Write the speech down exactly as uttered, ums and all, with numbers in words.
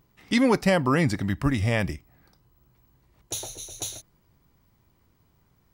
Even with tambourines, it can be pretty handy.